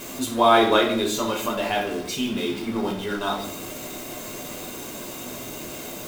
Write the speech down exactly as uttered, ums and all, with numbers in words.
This is why Lightning is so much fun to have as a teammate, even when you're not